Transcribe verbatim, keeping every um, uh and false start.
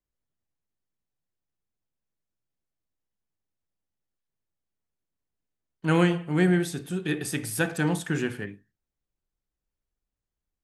Oui, oui, oui, oui, c'est tout, et c'est exactement ce que j'ai fait.